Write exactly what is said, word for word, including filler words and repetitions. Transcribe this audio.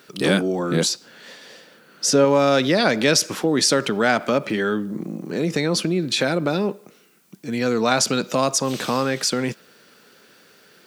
the yeah, wars. Yeah. So, uh, yeah, I guess before we start to wrap up here, anything else we need to chat about? Any other last minute thoughts on comics or anything?